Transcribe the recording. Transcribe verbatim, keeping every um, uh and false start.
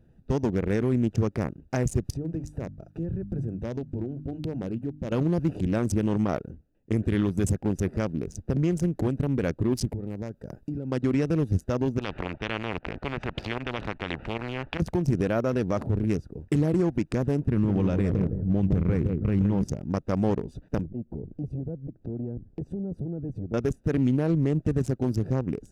Todo Guerrero y Michoacán, a excepción de Ixtapa, que es representado por un punto amarillo para una vigilancia normal. Entre los desaconsejables también se encuentran Veracruz y Cuernavaca, y la mayoría de los estados de la frontera norte, con excepción de Baja California, que es considerada de bajo riesgo. El área ubicada entre Nuevo Laredo, Monterrey, Reynosa, Matamoros, Tampico y Ciudad Victoria es una zona de ciudades terminalmente desaconsejables,